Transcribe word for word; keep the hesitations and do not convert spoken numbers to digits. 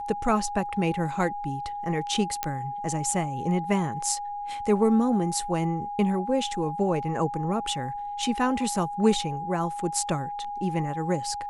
The prospect made her heart beat and her cheeks burn, as I say, in advance. There were moments when, in her wish to avoid an open rupture, she found herself wishing Ralph would start, even at a risk.